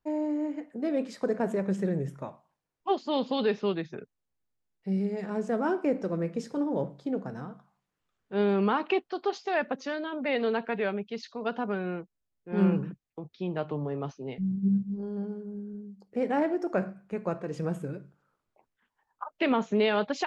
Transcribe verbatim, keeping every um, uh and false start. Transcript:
えー、で、メキシコで活躍してるんですか？そうそう、そうです、そうです。えー、あ、じゃあマーケットがメキシコの方が大きいのかな？うん、マーケットとしてはやっぱ中南米の中ではメキシコが多分、うん、うん。大きいんだと思いますうね。ーん。え、ライブとか結構あったりします？合ってますね。私、